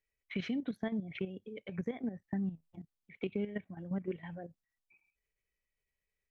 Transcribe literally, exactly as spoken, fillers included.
في فيمتو ثانية، في أجزاء من الثانية. يفتكر لك معلومات بالهبل.